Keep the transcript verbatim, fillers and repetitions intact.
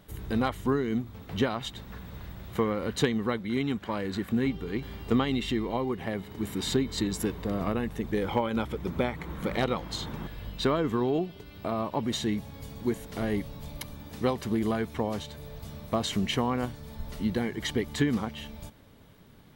enough room just for a team of rugby union players if need be. The main issue I would have with the seats is that uh, I don't think they're high enough at the back for adults. So overall, uh, obviously with a relatively low priced bus from China, you don't expect too much.